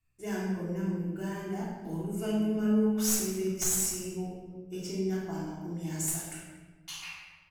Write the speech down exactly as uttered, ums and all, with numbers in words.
Jangu bonna mu Uganda oluvannyuma lw'okusimba ekisiibo eky'ennaku amakumi asatu.